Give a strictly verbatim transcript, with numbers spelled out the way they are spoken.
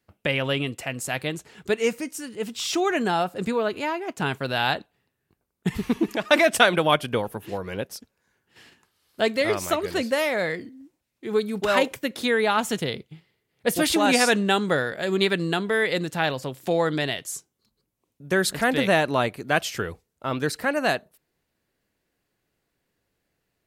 bailing in ten seconds. But if it's if it's short enough and people are like, yeah, I got time for that. I got time to watch a door for four minutes. Like, there's oh something goodness. there where you well, pike the curiosity. Especially well, plus, when you have a number. When you have a number in the title, so four minutes. There's that's kind big. of that, like, that's true. Um, there's kind of that